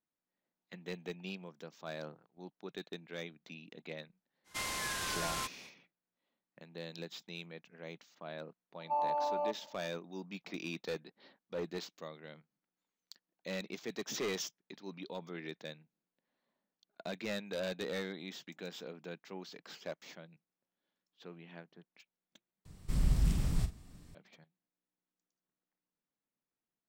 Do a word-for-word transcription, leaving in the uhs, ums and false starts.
and then the name of the file. We'll put it in drive D again, slash, and then let's name it write file point text. So this file will be created by this program, and if it exists, it will be overwritten. Again, the, the error is because of the throws exception, so we have to exception.